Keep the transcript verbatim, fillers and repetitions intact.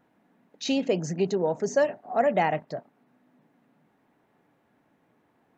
chief executive officer or a director.